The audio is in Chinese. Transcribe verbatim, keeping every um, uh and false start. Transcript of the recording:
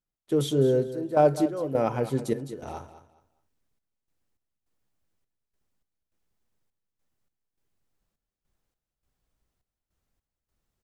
就是增加肌肉呢，还是减脂啊？